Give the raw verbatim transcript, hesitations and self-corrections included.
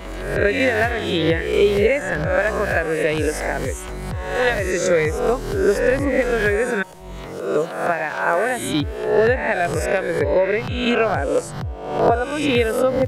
Retiran la rejilla e ingresan para cortar desde ahí los cables. Una vez hecho esto, los tres sujetos regresan al para ahora sí poder jalar los cables de cobre y robarlos. Cuando consiguieron su objetivo,